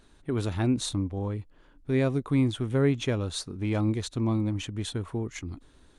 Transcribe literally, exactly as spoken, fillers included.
It was a handsome boy, but the other queens were very jealous that the youngest among them should be so fortunate.